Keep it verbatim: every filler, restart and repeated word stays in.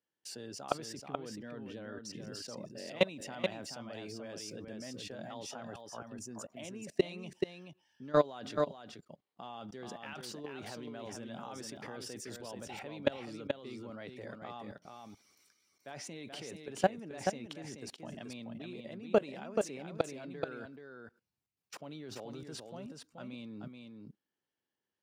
Obviously, people with neurodegenerative diseases. So, anytime I have somebody who has a dementia, Alzheimer's, Parkinson's, anything neurological, uh, there's absolutely heavy metals in it. Obviously, parasites as well, but heavy metals is a big one right there. Um, vaccinated kids, but it's not even vaccinated kids at this point. I mean, we, anybody, I would say anybody under twenty years old at this point. I mean, I mean.